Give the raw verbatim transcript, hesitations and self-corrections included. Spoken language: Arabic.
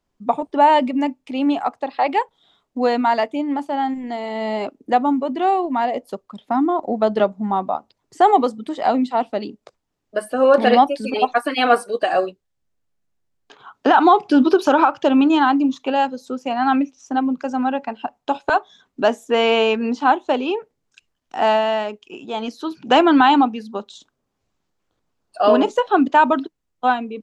بحط بقى جبنة كريمي اكتر حاجة، ومعلقتين مثلا آه، لبن بودرة ومعلقة سكر، فاهمة؟ وبضربهم مع بعض، بس انا ما بظبطوش قوي، مش عارفة ليه. بس هو يعني ماما طريقتك يعني بتظبطها. حاسه ان هي مظبوطه قوي. لا ماما بتظبطه بصراحة اكتر مني، انا عندي مشكلة في الصوص، يعني انا عملت السينابون كذا مرة كان ح- تحفة، بس آه، مش عارفة ليه. آه يعني الصوص دايما معايا ما بيظبطش. اه. ونفسي افهم بتاع برضو المطاعم